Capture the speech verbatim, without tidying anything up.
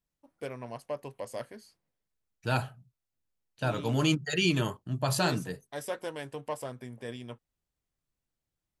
pero nomás para tus pasajes. Claro, claro, como un Y interino, un es pasante. exactamente un pasante interino.